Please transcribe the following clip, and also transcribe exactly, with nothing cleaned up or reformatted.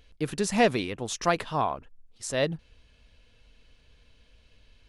"If it is heavy, it will strike hard," he said.